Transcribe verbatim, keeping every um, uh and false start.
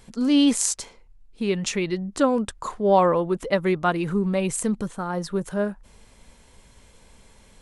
At least, he entreated, don't quarrel with everybody who may sympathize with her.